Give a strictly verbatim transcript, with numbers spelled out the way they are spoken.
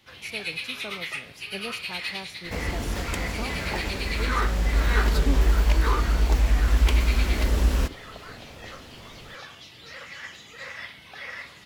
Thank you for listeners. In this podcast, we discuss sexual assault.